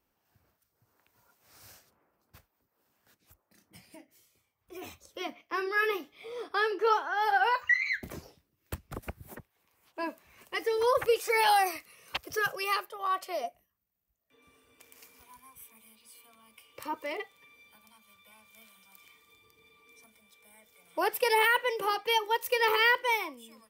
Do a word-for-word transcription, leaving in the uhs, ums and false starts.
I'm running. I'm going. Uh, uh, it's a Wolfie trailer. It's a, we have to watch it. I don't know, Freddy. I just feel like Puppet. I'm gonna have a bad vision. Like something's bad gonna happen. What's gonna happen, Puppet? What's gonna happen? Sure.